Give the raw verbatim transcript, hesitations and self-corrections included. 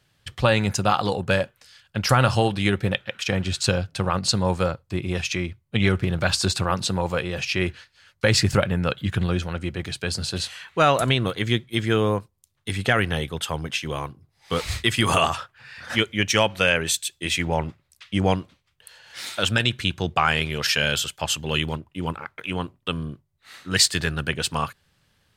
playing into that a little bit and trying to hold the European exchanges to to ransom over the E S G, European investors to ransom over E S G, basically threatening that you can lose one of your biggest businesses. Well, I mean, look, if you if you're if you're Gary Nagle, Tom, which you aren't, but if you are, your your job there is to, is you want you want as many people buying your shares as possible, or you want you want you want them listed in the biggest market